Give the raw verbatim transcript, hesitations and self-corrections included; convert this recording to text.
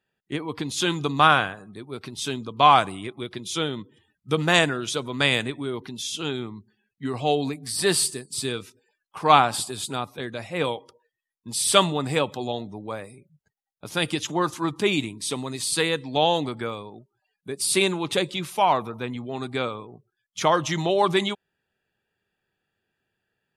It will consume the mind. It will consume the body. It will consume the manners of a man. It will consume your whole existence if Christ is not there to help and someone help along the way. I think it's worth repeating. Someone has said long ago that sin will take you farther than you want to go, charge you more than you